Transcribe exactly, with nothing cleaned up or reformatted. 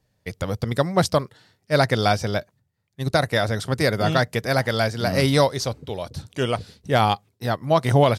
riittävyyttä, mikä mun mielestä on eläkeläiselle niin kuin tärkeä asia, koska me tiedetään mm. kaikki, että eläkeläisillä mm. ei ole isot tulot. Kyllä. Ja, ja muakin huolestuttaa